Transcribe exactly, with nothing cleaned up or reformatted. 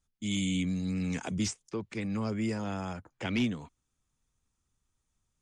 y, visto que no había camino